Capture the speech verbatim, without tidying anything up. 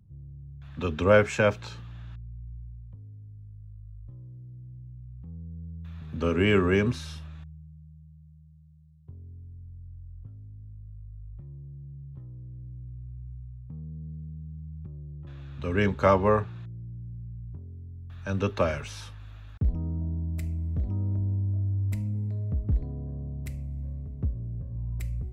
the drive shaft, the rear rims, the rim cover, and the tires.